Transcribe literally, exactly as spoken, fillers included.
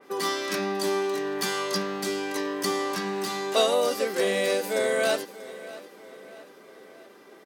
Oh, the river of